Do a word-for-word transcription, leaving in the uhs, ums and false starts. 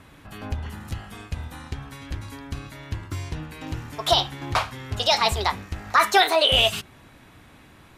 오케이, 드디어 다 했습니다. 바스티온 살리기.